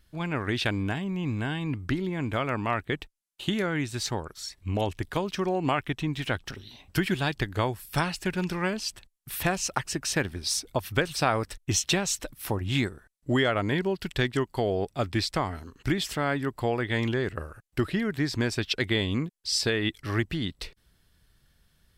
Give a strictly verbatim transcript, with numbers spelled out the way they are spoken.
Want to reach a ninety-nine billion dollars market? Here is the source, Multicultural Marketing Directory. Do you like to go faster than the rest? Fast Access Service of BellSouth is just for you. We are unable to take your call at this time. Please try your call again later. To hear this message again, say repeat.